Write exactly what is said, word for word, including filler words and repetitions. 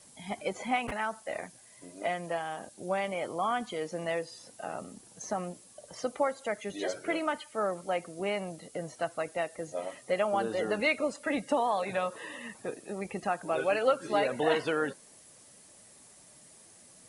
it's hanging out there. Mm-hmm. And uh, when it launches, and there's um, some support structures yeah, just pretty yeah. much for like wind and stuff like that, because uh, they don't want the, the vehicle's pretty tall, you know. We could talk about blizzard. What it looks like. Yeah, blizzards.